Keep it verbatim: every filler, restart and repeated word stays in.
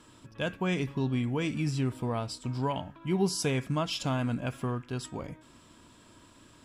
That way it will be way easier for us to draw. You will save much time and effort this way.